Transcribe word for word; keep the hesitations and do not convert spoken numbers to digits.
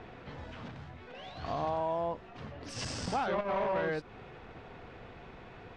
Oh. Wow, so over.